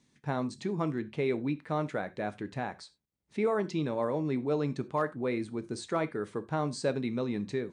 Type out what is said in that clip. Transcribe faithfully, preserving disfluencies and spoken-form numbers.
two hundred K a week contract after tax. Fiorentina are only willing to part ways with the striker for seventy million pounds too.